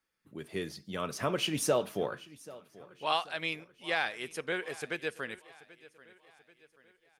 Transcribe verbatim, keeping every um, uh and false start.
with his Giannis. How much should he sell it for? Well, I mean, yeah, it's a bit, it's a bit different. If